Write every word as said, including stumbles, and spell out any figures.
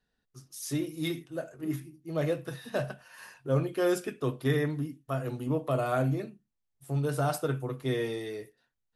Sí, y, la- y- imagínate, la única vez que toqué en, vi- pa- en vivo para alguien fue un desastre porque